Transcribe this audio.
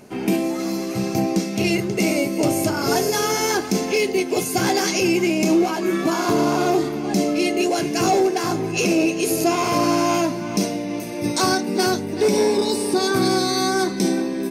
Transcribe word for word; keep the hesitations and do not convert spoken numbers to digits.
Hindi ko sana, hindi ko sana iniwan pa. Iniwan ka ng iisa at nagdurusa.